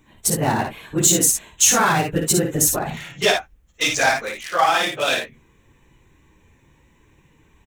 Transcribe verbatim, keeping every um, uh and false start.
to that, which is try, but do it this way. Yeah, exactly. Try, but